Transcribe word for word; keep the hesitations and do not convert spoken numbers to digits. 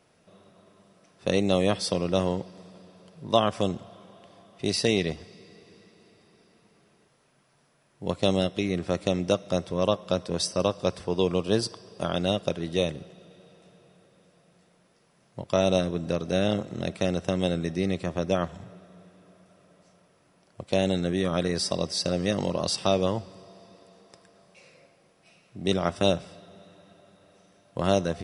فإنه يحصل له ضعف في سيره. وكما قيل: فكم دقت ورقت واسترقت فضول الرزق أعناق الرجال. وقال أبو الدرداء: ما كان ثمنا لدينك فدعه. وكان النبي عليه الصلاة والسلام يأمر أصحابه بالعفاف، وهذا في